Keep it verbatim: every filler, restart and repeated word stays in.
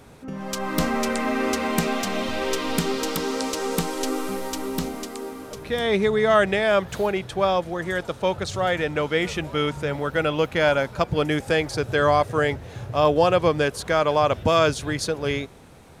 Okay, here we are, NAMM twenty twelve. We're here at the Focusrite and Novation booth, and we're going to look at a couple of new things that they're offering. Uh, one of them that's got a lot of buzz recently